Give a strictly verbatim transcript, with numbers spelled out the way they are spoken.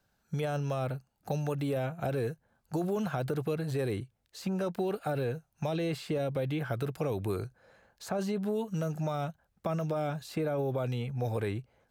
Myanmar, Cambodia आरो गुबुन हादोरफोर जेरै सिंगापुर आरो मालयेशिया बायदि हादोरफोरावबो साजिबू नोंगमा पनबा चीराओबानी महरै